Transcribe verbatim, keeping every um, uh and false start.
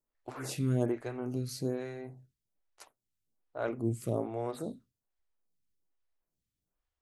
Uy, marica, no lo sé. Algo famoso.